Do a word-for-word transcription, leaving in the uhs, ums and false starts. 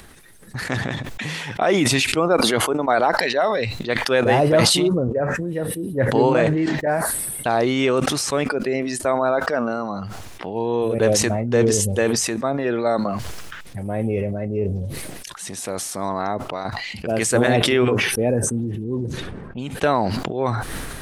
Aí, deixa eu te perguntar, tu já foi no Maraca já, velho? Já que tu é daí, ah, já pertinho? Fui, mano, já fui, já fui, já Pô, fui é. Vez, já. Aí, outro sonho que eu tenho é visitar o Maracanã, mano. Pô, Pô deve, é ser, maneiro, deve, deve ser maneiro lá, mano. É maneiro, é maneiro, mano. Sensação lá, pá. Eu fiquei sabendo que o... atmosfera, assim, de jogo. Então, porra.